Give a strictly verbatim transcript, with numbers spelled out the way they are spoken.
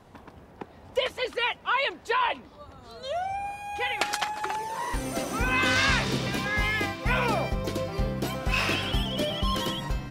This is it! I am done! Get him!